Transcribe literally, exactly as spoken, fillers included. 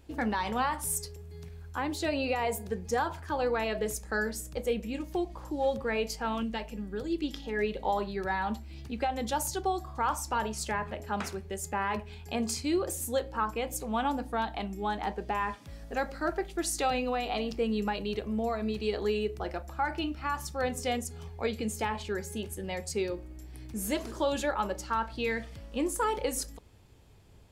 From Nine West. I'm showing you guys the Dove colorway of this purse. It's a beautiful, cool gray tone that can really be carried all year round. You've got an adjustable crossbody strap that comes with this bag and two slip pockets, one on the front and one at the back, that are perfect for stowing away anything you might need more immediately, like a parking pass for instance, or you can stash your receipts in there too. Zip closure on the top here. Inside is